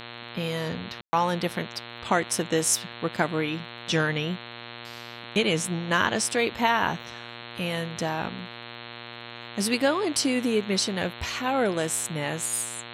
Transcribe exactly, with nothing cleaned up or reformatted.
and we're all in different parts of this recovery journey. It is not a straight path. And um, as we go into the admission of powerlessness,